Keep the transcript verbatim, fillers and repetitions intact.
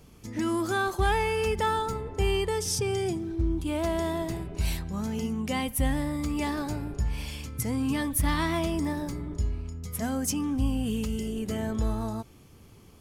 如何回到你的心田？我应该怎样怎样才能走进你的梦？